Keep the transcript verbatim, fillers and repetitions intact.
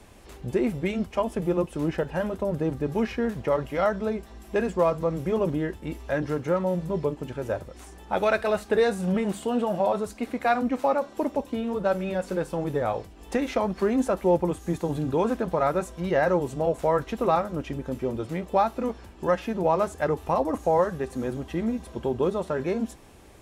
Dave Beam, Chauncey Billups, Richard Hamilton, David DeBusschere, George Yardley, Dennis Rodman, Bill Laimbeer e Andrew Drummond no banco de reservas. Agora aquelas três menções honrosas que ficaram de fora por pouquinho da minha seleção ideal. Tayshaun Prince atuou pelos Pistons em doze temporadas e era o small forward titular no time campeão dois mil e quatro. Rasheed Wallace era o power forward desse mesmo time, disputou dois All-Star Games.